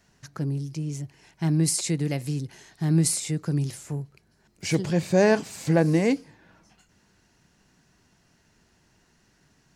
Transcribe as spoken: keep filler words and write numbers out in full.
Comme ils disent, un monsieur de la ville, un monsieur comme il faut. Je préfère flâner